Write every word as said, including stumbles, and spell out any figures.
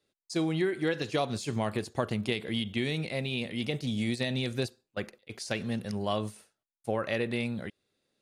So when you're you're at the job in the supermarket, it's part-time gig. Are you doing any? Are you getting to use any of this like excitement and love for editing? Are you